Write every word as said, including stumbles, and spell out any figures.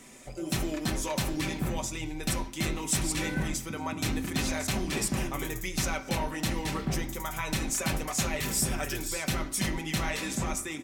All four rules are fooling. Fast lane in the top gear, no stooling. Race for the money in the finish as coolest. I'm in a beachside bar in Europe, drinking my hand inside in my ciders. I drink bear fam, too many riders, but I stay